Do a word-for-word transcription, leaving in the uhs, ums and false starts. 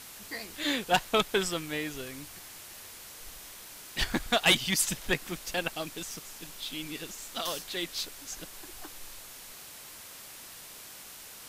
Great. That was amazing. I used to think Lieutenant Hummus was a genius. Oh, Jay Joseph.